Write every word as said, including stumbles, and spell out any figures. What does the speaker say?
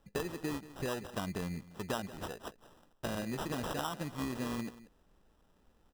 basically said something, the gun said. And this is going to sound confusing,